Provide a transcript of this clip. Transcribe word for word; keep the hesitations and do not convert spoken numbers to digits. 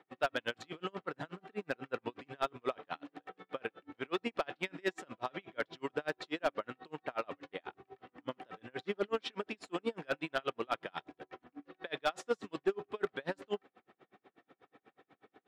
ਮਮਤਾ ਬੈਨਰਜੀ ਵੱਲੋਂ ਪ੍ਰਧਾਨ ਮੰਤਰੀ ਨਰਿੰਦਰ ਮੋਦੀ ਨਾਲ ਮੁਲਾਕਾਤ, ਪਰ ਵਿਰੋਧੀ ਪਾਰਟੀਆਂ ਦੇ ਸੰਭਾਵੀ ਗੱਠਜੋੜ ਦਾ ਚਿਹਰਾ ਬਣਨ ਤੋਂ ਟਾਲਾ ਵੱਢਿਆ। ਮਮਤਾ ਬੈਨਰਜੀ ਵੱਲੋਂ ਸ਼੍ਰੀਮਤੀ ਸੋਨੀਆ ਗਾਂਧੀ ਨਾਲ ਮੁਲਾਕਾਤ, ਪੈਗਾਸਸ ਮੁੱਦੇ ਉੱਪਰ ਬਹਿਸ ਤੋਂ